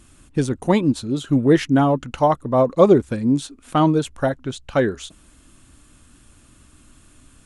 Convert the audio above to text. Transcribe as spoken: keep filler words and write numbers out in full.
His acquaintances, who wished now to talk about other things, found this practice tiresome.